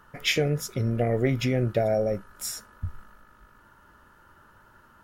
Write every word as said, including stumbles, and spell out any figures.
Actions in Norwegian dialects.